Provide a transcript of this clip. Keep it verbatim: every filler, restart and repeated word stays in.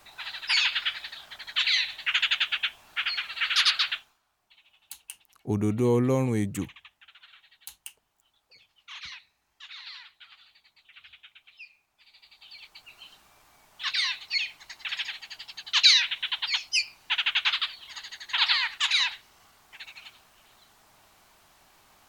Òdòdó ọlọ́run ejò.